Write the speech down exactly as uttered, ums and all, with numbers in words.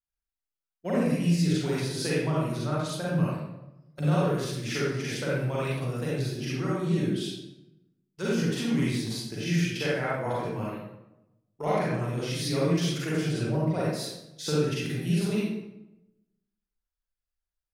One of the easiest ways to save money is not to spend money. Another is to be sure that you're spending money on the things that you really use. Those are two reasons that you should check out Rocket Money. Rocket Money lets you see all your subscriptions in one place so that you can easily